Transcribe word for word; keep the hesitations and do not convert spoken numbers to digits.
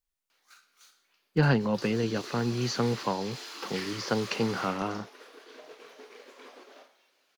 一係我畀你入返醫生房同醫生傾吓